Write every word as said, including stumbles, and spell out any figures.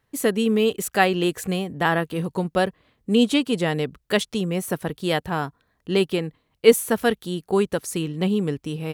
صدی میں sky leaks نے دارا کے حکم پر نیچے کی جانب کشتی میں سفر کیا تھا لیکن اس سفر کی کوئی تفصیل نہیں ملتی ہے ۔